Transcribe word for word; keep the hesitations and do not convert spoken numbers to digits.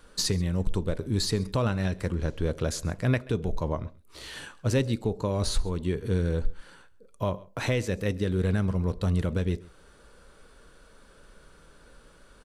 őszén, ilyen október őszén talán elkerülhetőek lesznek. Ennek több oka van. Az egyik oka az, hogy a helyzet egyelőre nem romlott annyira bevét